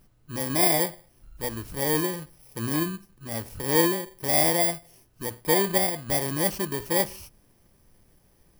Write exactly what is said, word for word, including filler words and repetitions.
Normaal, bij de vrouwen, genoemd naar vrouwen Clara, Mathilda, baronesse de Vries.